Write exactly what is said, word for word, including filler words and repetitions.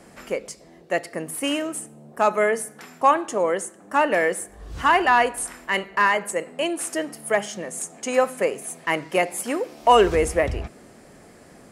kit that conceals, covers, contours, colors, highlights and adds an instant freshness to your face and gets you always ready.